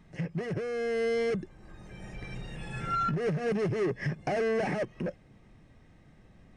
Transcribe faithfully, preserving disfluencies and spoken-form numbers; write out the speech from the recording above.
بهود بهذه اللحظة.